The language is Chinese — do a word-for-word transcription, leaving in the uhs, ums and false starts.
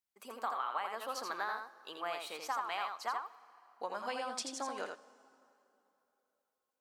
听不懂老外在说什么呢？因为学校没有教。我们会用轻松有